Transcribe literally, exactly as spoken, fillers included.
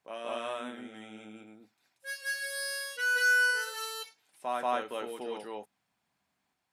by me. Five, five blow, four, four draw.